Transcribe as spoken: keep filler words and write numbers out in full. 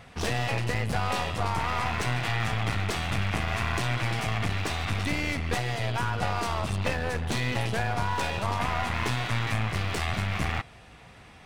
J'ai des enfants tu verras lorsque tu seras grand.